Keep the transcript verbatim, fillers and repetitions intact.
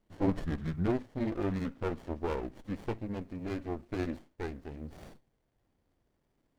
Fortunately, no three early accounts of Welsh do supplement the later Dave paintings.